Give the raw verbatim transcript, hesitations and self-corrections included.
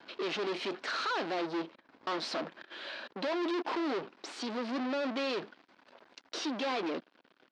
et je les fais travailler ensemble. Donc du coup, si vous vous demandez qui gagne